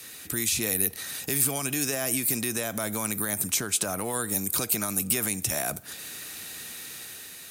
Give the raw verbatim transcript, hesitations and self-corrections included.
Appreciate it. If you want to do that, you can do that by going to grantham church dot org and clicking on the Giving tab.